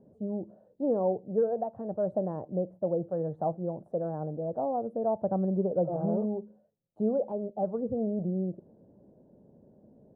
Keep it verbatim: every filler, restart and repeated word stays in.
you, you know, you're that kind of person that makes the way for yourself. You don't sit around and be like, oh, I was laid off, like I'm going to do that. Like uh-huh. you do it, and everything you do,